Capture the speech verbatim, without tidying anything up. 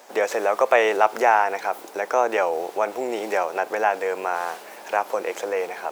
เดี๋ยวเสร็จแล้วก็ไปรับยานะครับแล้วก็เดี๋ยววันพรุ่งนี้เดี๋ยวนัดเวลาเดิมมารับผลเอ็กซเรย์นะครับ